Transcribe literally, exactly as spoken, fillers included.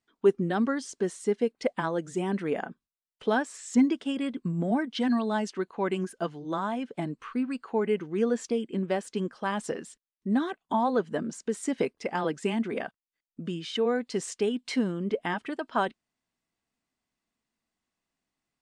with numbers specific to Alexandria, plus syndicated, more generalized recordings of live and pre-recorded real estate investing classes, not all of them specific to Alexandria. Be sure to stay tuned after the podcast.